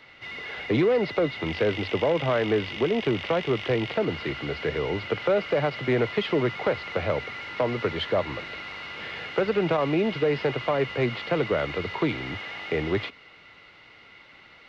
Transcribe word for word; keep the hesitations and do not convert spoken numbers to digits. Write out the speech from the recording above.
A U N spokesman says Mister Waldheim is willing to try to obtain clemency from Mister Hills, but first there has to be an official request for help from the British government. President Amin today sent a five-page telegram to the Queen in which